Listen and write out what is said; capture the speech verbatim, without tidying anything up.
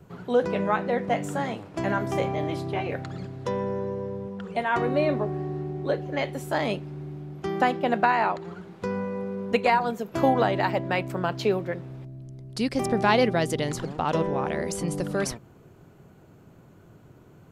looking right there at that sink, and I'm sitting in this chair. And I remember looking at the sink, thinking about the gallons of Kool-Aid I had made for my children. Duke has provided residents with bottled water since the first